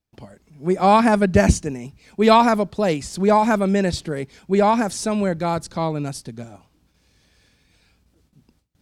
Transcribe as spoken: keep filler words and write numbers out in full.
part. We all have a destiny. We all have a place. We all have a ministry. We all have somewhere God's calling us to go.